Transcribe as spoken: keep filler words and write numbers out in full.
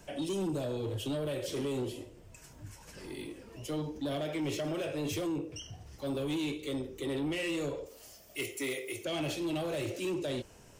linda obra, es una obra de excelencia. Eh, yo la verdad que me llamó la atención cuando vi que en, que en el medio este, estaban haciendo una obra distinta y